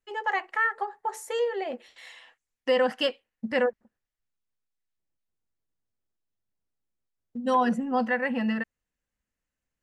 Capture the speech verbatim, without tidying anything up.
Venga para acá, ¿cómo es posible? Pero es que, pero no, esa es en otra región de Brasil.